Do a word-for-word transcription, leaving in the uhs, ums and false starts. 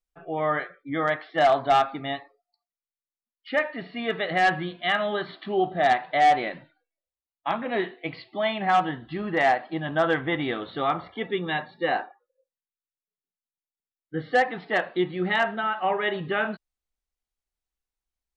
or your Excel document, check to see if it has the Analyst Toolpak add-in. I'm going to explain how to do that in another video, so I'm skipping that step. The second step, if you have not already done